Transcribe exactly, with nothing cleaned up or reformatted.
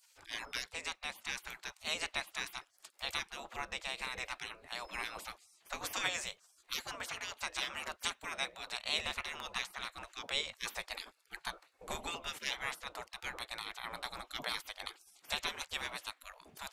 আর বাকি যে টেক্সট আছে অর্থাৎ এই যে টেক্সট আছে এটা আপনি উপরের দিকে এখানে দিতে পারেন, এই উপরে অংশ। তো বুঝতে ইজি। এখন বিষয়টা হচ্ছে যে আমরা এটা চেক করে দেখবো যে এই লেখাটার মধ্যে আসলে কোনো কপি আছে কিনা, অর্থাৎ গুগল বা ফাইবার আসলে ধরতে পারবে কিনা এটা আমাদের কোনো কপি আছে কিনা, সেটা আমরা কিভাবে চেক করবো। তো